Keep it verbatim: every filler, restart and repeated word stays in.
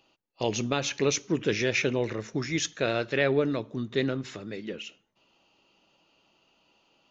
Els mascles protegeixen els refugis que atreuen o contenen femelles.